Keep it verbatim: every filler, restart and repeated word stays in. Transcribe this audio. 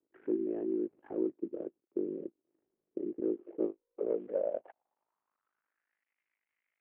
فيلم يعني تحاول تبقى ت- يعني تتفرج